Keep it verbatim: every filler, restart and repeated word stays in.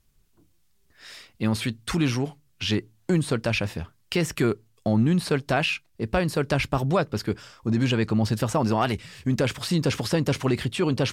Et ensuite, tous les jours, j'ai une seule tâche à faire. Qu'est-ce que, en une seule tâche, et pas une seule tâche par boîte, parce que au début, j'avais commencé de faire ça en disant, allez, une tâche pour ci, une tâche pour ça, une tâche pour l'écriture, une tâche